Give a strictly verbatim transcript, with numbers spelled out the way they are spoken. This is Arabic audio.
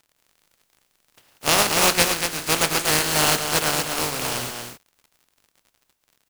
اه اللي هو كانت تقول لك مثلا يلا هات انا انا اول